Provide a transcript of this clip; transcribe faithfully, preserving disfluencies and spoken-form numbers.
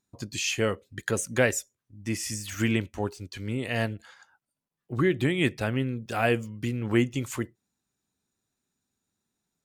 wanted to share because, guys, this is really important to me, and we're doing it. I mean, I've been waiting for